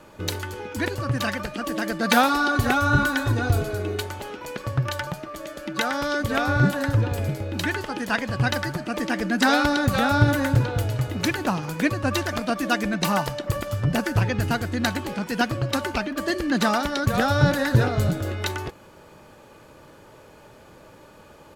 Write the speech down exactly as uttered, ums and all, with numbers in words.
जा जा